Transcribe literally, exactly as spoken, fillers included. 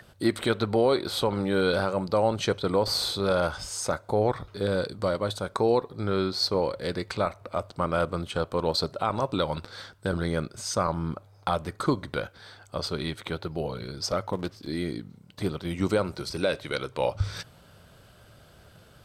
I F K Göteborg som ju häromdagen köpte loss eh, Sakor, eh, Baybash Sakor. Nu så är det klart att man även köper loss ett annat lån, nämligen Sam Adekugbe, alltså i F K Göteborg. Sakor tillhörde Juventus, det lät ju väldigt bra.